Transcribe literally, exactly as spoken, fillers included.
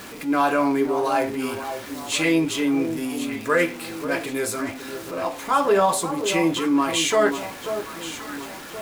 Not only will I be changing the brake mechanism, but I'll probably also be changing my short